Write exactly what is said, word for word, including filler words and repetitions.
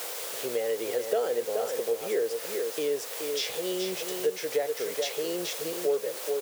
humanity has done in the last couple of years is changed the trajectory, changed the orbit.